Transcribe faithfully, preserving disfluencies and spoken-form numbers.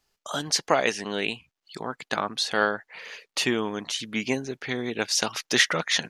Unsurprisingly, York dumps her too and she begins a period of self-destruction.